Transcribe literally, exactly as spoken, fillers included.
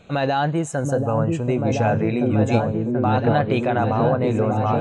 मैदानथी संसद भवन सुधी विशाल रेली योजी पाकना टेकाना भाव અને લોન